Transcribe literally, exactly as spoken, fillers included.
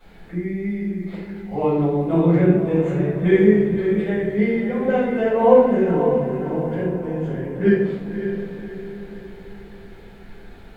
Puis, oh non, non, je ne baisserai plus, plus les filles, on a des rôles, non, non, je ne baisserai plus.